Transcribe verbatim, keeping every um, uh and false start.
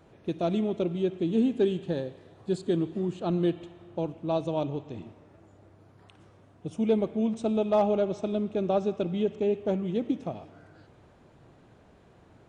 कि तालीम व तरबियत का यही तरीक़ है जिसके नकूश अनमिट और लाजवाल होते हैं। रसूल मकबूल सल्लल्लाहु अलैहि वसल्लम के अंदाज़े तरबियत का एक पहलू ये भी था